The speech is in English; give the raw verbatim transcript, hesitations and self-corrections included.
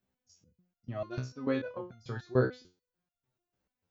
You know, that's the way that open source works.